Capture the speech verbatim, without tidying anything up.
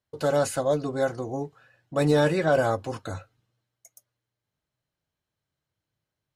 Munduotara zabaldu behar dugu, baina ari gara apurka.